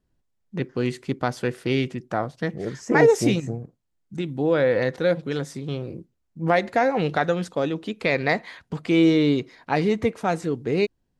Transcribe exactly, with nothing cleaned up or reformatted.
depois que passa o efeito e tal, né? Sim, Mas sim, assim, sim. de boa, é, é tranquilo, assim, vai de cada um, cada um escolhe o que quer, né? Porque a gente tem que fazer o bem.